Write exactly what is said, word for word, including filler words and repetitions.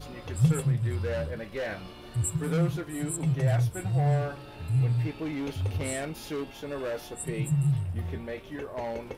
You can certainly do that. And again, for those of you who gasp in horror when people use canned soups in a recipe, you can make your own